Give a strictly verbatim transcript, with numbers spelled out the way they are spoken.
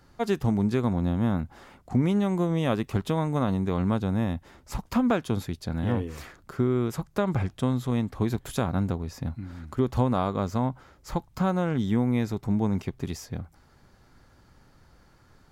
한 가지 더 문제가 뭐냐면 국민연금이 아직 결정한 건 아닌데 얼마 전에 석탄 발전소 있잖아요. 예, 예. 그 석탄 발전소엔 더 이상 투자 안 한다고 했어요. 음. 그리고 더 나아가서 석탄을 이용해서 돈 버는 기업들이 있어요.